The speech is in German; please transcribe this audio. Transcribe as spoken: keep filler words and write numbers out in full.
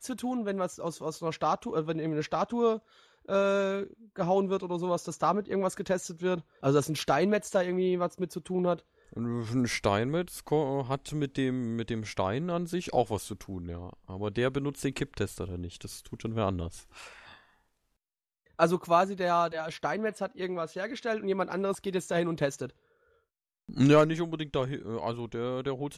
zu tun, wenn was aus, aus einer Statue, wenn eben eine Statue äh, gehauen wird oder sowas, dass damit irgendwas getestet wird? Also dass ein Steinmetz da irgendwie was mit zu tun hat? Ein Steinmetz hat mit dem mit dem Stein an sich auch was zu tun, ja. Aber der benutzt den Kipptester dann nicht. Das tut dann wer anders. Also quasi der, der Steinmetz hat irgendwas hergestellt und jemand anderes geht jetzt dahin und testet. Ja, nicht unbedingt dahin. Also der, der holt